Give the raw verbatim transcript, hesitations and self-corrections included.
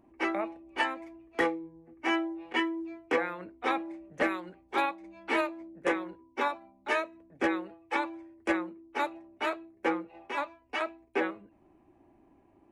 up, up, down, up, down, up, up, down, up, up, down, up, down, up, up, down, up, up, down.